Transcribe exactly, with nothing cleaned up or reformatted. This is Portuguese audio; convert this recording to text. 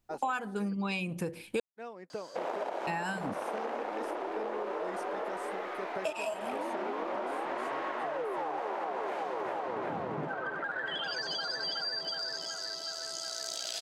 concordo muito. Eu... Não, então, eu tô é. pensando nesse pelo a explicação que até que é.